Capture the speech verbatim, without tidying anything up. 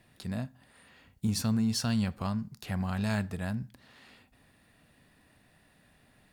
Yine insanı insan yapan, kemale erdiren,